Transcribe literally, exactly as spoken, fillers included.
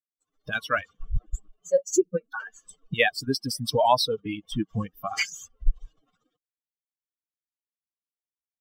That's right. So it's two point five. Yeah, so this distance will also be two point five.